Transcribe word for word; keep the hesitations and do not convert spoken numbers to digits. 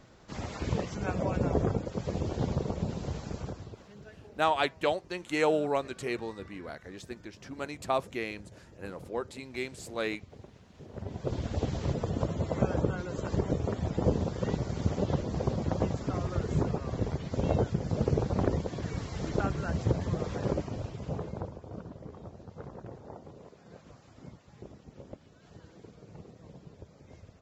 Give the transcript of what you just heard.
Now, I don't think Yale will run the table in the B WAC. I just think there's too many tough games, and in a fourteen-game slate.